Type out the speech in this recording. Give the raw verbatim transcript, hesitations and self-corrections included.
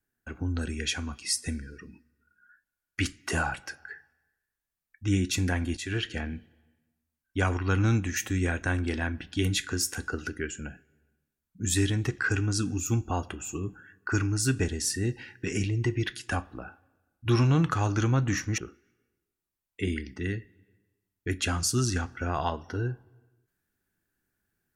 Bunları yaşamak istemiyorum. Bitti artık diye içinden geçirirken yavrularının düştüğü yerden gelen bir genç kız takıldı gözüne. Üzerinde kırmızı uzun paltosu, kırmızı beresi ve elinde bir kitapla. Duru'nun kaldırıma düşmüştü. Eğildi ve cansız yaprağı aldı